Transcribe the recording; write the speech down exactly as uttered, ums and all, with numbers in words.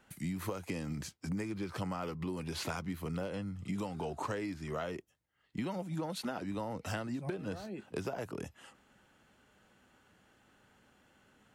you fucking, nigga just come out of the blue and just slap you for nothing, you gonna go crazy, right? You gonna, you gonna snap. You gonna handle your business. Right. Exactly.